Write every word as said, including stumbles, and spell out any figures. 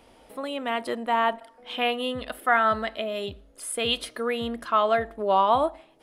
Definitely imagine that hanging from a sage green colored wall